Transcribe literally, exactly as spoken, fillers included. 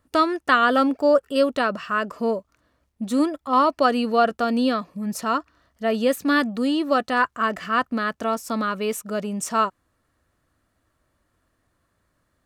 उत्तम तालमको एउटा भाग हो जुन अपरिवर्तनीय हुन्छ र यसमा दुईवटा आघात मात्र समावेश गरिन्छ।